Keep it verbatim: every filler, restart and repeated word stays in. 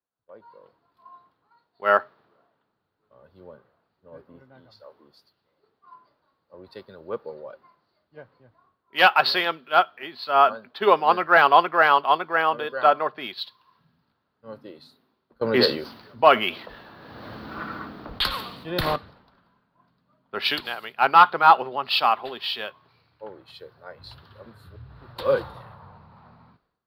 bike though. Where? Uh, he went northeast, east, southeast. Are we taking a whip or what? Yeah, yeah. Yeah, I see him. Uh, he's uh, two of them on the ground, on the ground, on the ground on the at ground. Uh, northeast. Northeast. Coming to get you. Buggy. Get in on. They're shooting at me. I knocked him out with one shot. Holy shit. Holy shit, nice. I'm good.